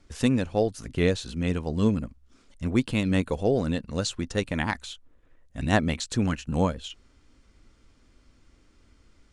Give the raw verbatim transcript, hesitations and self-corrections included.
The thing that holds the gas is made of aluminum, and we can't make a hole in it unless we take an axe, and that makes too much noise.